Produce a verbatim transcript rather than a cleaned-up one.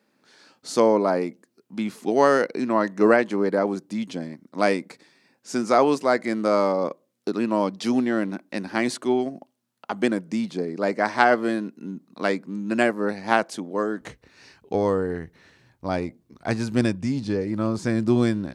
So, like, before, you know, I graduated, I was DJing. Like, since I was, like, in the, you know, junior in, in high school, I've been a D J. Like, I haven't, like, never had to work or, like, I just been a D J, you know what I'm saying, doing